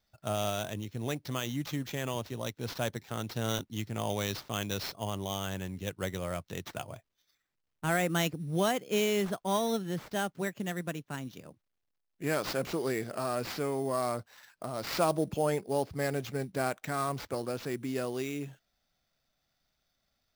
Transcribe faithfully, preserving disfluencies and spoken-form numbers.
Uh, and you can link to my YouTube channel if you like this type of content. You can always find us online and get regular updates that way. All right, Mike, what is all of this stuff? Where can everybody find you? Yes, absolutely. Uh, so uh, uh, sablepoint wealth management dot com, spelled S A B L E.